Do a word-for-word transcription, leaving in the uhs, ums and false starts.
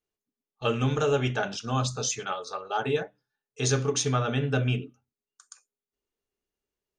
El nombre d'habitants no estacionals en l'àrea és aproximadament de mil.